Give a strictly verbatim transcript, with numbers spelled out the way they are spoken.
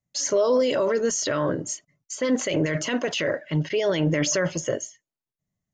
slowly over the stones, sensing their temperature and feeling their surfaces.